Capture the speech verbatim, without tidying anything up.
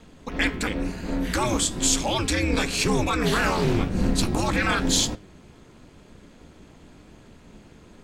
Ghosts haunting the human realm. Subordinates.